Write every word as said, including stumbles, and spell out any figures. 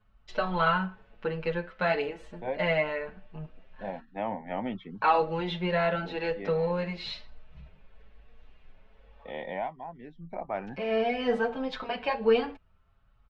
estão lá, por incrível que pareça. É, é não, realmente. Alguns viraram diretores. É, é amar mesmo o trabalho, né? É, exatamente. Como é que aguenta